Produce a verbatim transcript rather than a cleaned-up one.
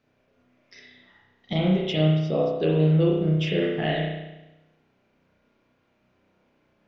Andy jumps off the window in sheer panic.